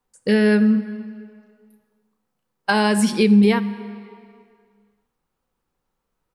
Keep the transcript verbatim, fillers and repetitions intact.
ähm, äh, sich eben mehr